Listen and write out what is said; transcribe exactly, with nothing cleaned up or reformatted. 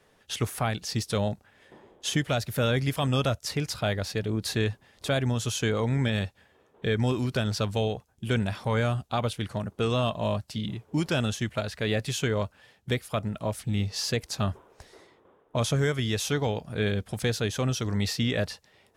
slog fejl sidste år. Sygeplejerskefaget er ikke ligefrem noget, der tiltrækker, ser det ud til. Tværtimod så søger unge med, øh, mod uddannelser, hvor lønnen er højere, arbejdsvilkårene er bedre, og de uddannede sygeplejersker, ja, de søger væk fra den offentlige sektor. Og så hører vi Jes Søgaard, øh, professor i sundhedsøkonomi, sige, at